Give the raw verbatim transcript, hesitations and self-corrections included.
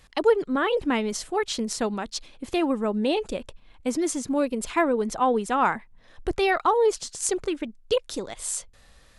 I wouldn't mind my misfortunes so much if they were romantic, as Missus Morgan's heroines always are, but they are always just simply ridiculous.